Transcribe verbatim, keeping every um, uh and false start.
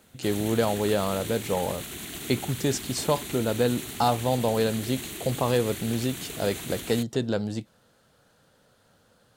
Et vous voulez envoyer un label, genre euh, écoutez ce qui sort le label avant d'envoyer la musique, comparez votre musique avec la qualité de la musique.